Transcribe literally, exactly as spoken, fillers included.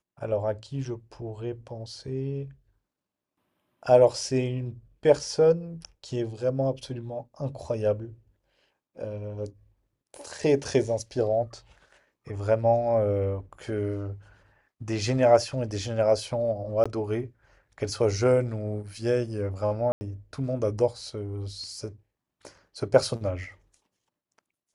Alors, à qui je pourrais penser? Alors, c'est une personne qui est vraiment absolument incroyable, euh, très très inspirante, et vraiment euh, que des générations et des générations ont adoré, qu'elle soit jeune ou vieille, euh, vraiment, et tout le monde adore ce, ce ce personnage.